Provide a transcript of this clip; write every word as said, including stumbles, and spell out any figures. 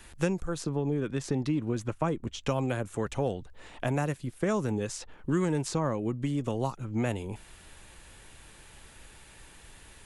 Then Percival knew that this indeed was the fight which Domna had foretold, and that if he failed in this, ruin and sorrow would be the lot of many.